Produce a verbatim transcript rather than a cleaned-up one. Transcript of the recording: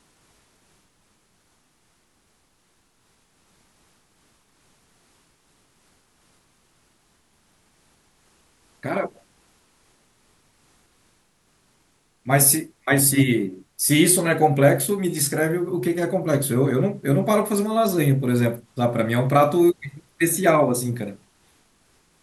Cara, mas se, mas se, se isso não é complexo, me descreve o o que que é complexo. Eu, eu não, eu não paro pra fazer uma lasanha, por exemplo. Tá? Para mim é um prato especial, assim, cara.